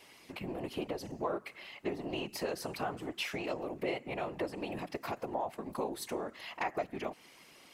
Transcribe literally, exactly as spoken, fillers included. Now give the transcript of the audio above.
communicate doesn't work, there's a need to sometimes retreat a little bit. You know, doesn't mean you have to cut them off or ghost or act like you don't